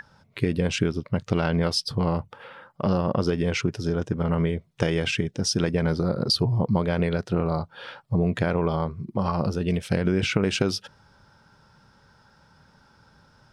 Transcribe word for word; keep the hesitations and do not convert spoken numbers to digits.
kiegyensúlyozott megtalálni azt, ha az egyensúlyt az életében, ami teljessé teszi, legyen ez a szó a magánéletről, a, a munkáról, a, a, az egyéni fejlődésről, és ez